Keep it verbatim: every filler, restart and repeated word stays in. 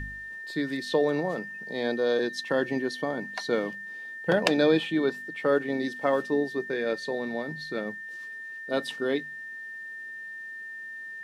to the Soul-in-One, and uh, it's charging just fine. So apparently no issue with the charging these power tools with a uh, Soul-in-One, so that's great.